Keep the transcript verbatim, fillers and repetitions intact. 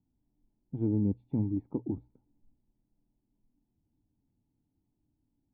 żeby mieć cię blisko ust.